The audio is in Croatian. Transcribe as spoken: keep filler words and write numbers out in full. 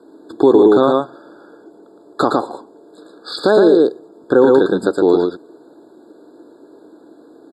Poruka. Kako? Šta je preokretnica kože?